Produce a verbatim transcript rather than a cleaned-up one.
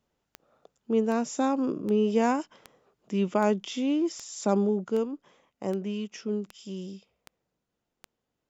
Manasseh Meyer, Devagi Sanmugam and Lee Choon Kee